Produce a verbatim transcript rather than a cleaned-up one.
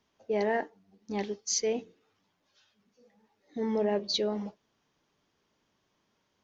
yaranyarutse nk'umurabyo mu